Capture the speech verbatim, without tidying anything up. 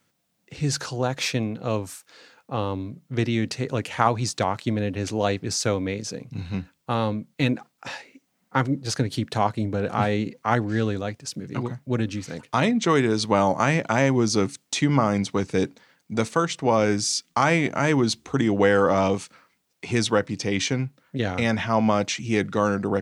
his collection of um, videotape, like how he's documented his life is so amazing. Mm-hmm. Um, and I'm just going to keep talking, but I, I really like this movie. Okay. What, what did you think? I enjoyed it as well. I, I was of two minds with it. The first was I, I was pretty aware of his reputation yeah. and how much he had garnered a